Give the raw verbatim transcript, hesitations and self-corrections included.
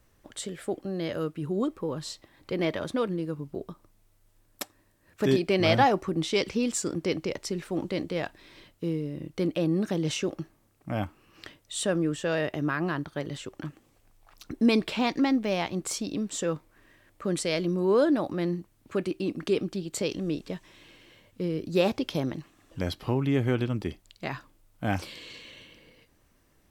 Og telefonen er oppe i hovedet på os. Den er der også, når den ligger på bordet. Fordi det, den er ja. der jo potentielt hele tiden, den der telefon, den der, øh, den anden relation. Ja. Som jo så er mange andre relationer. Men kan man være intim så på en særlig måde, når man på det gennem digitale medier? Øh, ja, det kan man. Lad os prøve lige at høre lidt om det. Ja. ja.